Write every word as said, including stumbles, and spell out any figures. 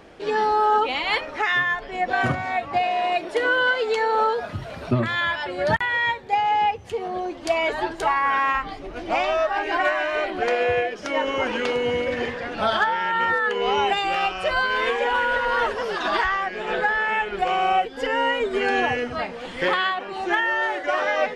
You again? Happy birthday to you. No. Happy birthday to Jessica. Happy birthday to you. Happy birthday to you. Happy birthday to you. Happy birthday